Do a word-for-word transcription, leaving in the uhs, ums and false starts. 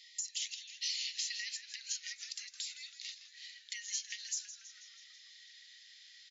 Vielleicht bin ich einfach der Typ, der sich alles